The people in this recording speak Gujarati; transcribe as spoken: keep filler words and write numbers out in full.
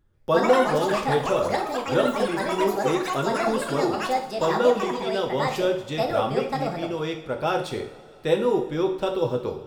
પલ્લવ વંશ હેઠળ રંગલિપિનું એક અનોખું સ્વરૂપ પલ્લવ લિપિના વંશજ જે બ્રાહ્મિક લિપિનો એક પ્રકાર છે તેનો ઉપયોગ થતો હતો.